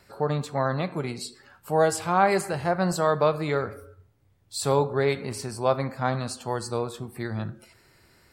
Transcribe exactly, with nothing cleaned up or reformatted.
according to our iniquities. For as high as the heavens are above the earth, so great is his loving kindness towards those who fear him.